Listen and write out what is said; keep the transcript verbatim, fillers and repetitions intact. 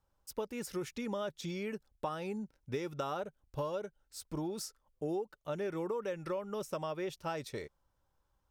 વનસ્પતિ સૃષ્ટિમાં ચીડ, પાઇન, દેવદાર, ફર, spruce, okay અને રોડોડેન્ડ્રોનનો સમાવેશ થાય છે.